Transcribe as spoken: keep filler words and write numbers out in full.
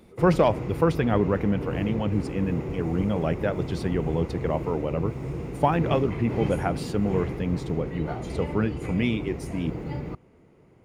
First off, the first thing I would recommend for anyone who's in an arena like that, let's just say you have a low ticket offer or whatever, find other people that have similar things to what you have. So for for me, it's the